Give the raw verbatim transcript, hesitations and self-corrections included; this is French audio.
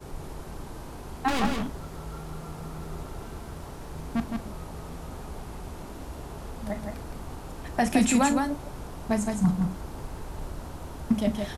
Ah oui. Ouais, ouais. Parce que Parce tu que vois, tu vois... vas-y, vas-y. Ok, ok.